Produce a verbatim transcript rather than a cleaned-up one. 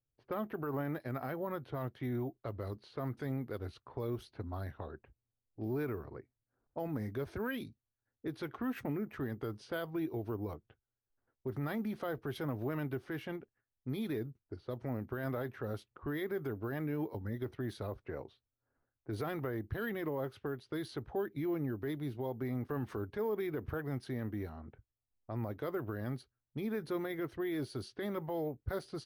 It's Doctor Berlin, and I want to talk to you about something that is close to my heart. Literally. omega three. It's a crucial nutrient that's sadly overlooked. With ninety-five percent of women deficient, Needed, the supplement brand I trust, created their brand new omega three soft gels. Designed by perinatal experts, they support you and your baby's well-being from fertility to pregnancy and beyond. Unlike other brands, Needed's omega three is sustainable, pesticide